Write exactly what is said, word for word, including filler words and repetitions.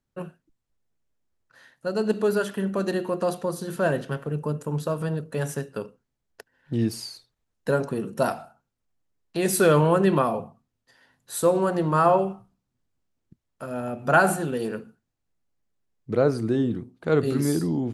Nada depois eu acho que a gente poderia contar os pontos diferentes, mas por enquanto vamos só vendo quem acertou. Isso. Tranquilo, tá. Isso é um animal. Sou um animal ah, brasileiro. Brasileiro. Cara, Isso. primeiro